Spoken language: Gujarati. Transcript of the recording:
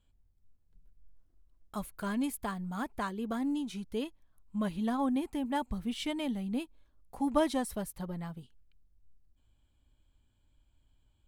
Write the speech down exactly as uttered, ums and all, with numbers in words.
અફઘાનિસ્તાનમાં તાલિબાનની જીતે મહિલાઓને તેમના ભવિષ્યને લઈને ખૂબ જ અસ્વસ્થ બનાવી.